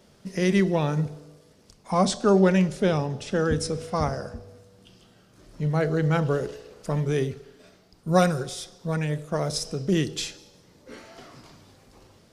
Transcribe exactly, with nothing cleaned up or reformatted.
eighty-one Oscar-winning film, Chariots of Fire. You might remember it from the runners running across the beach.